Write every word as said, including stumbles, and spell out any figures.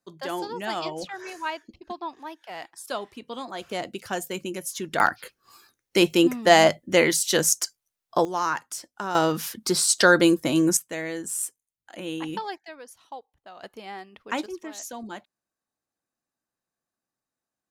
don't know. Like, answer me why people don't like it. So people don't like it because they think it's too dark. They think mm. that there's just a lot of disturbing things. There's a. I feel like there was hope though at the end. Which I is think what... there's so much.